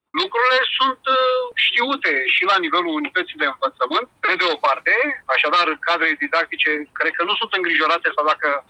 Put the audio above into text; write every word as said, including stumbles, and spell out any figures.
Lucrurile sunt știute și la nivelul unității de învățământ, pe de o parte, așadar cadrele didactice cred că nu sunt îngrijorate sau dacă